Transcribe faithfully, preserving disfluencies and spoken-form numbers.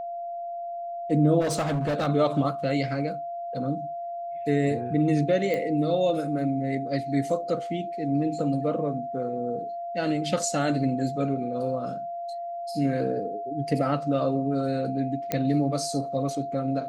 ان هو صاحب جدع بيقف معاك في اي حاجه. تمام. آه، مم. بالنسبه لي ان هو ما ما- ما يبقاش بيفكر فيك ان انت مجرد آه، يعني شخص عادي بالنسبه له، اللي هو آه، بتبعت له او آه، بتكلمه بس وخلاص والكلام ده.